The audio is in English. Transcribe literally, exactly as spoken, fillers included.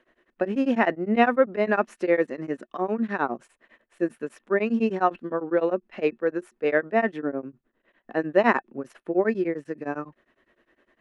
but he had never been upstairs in his own house since the spring he helped Marilla paper the spare bedroom, and that was four years ago.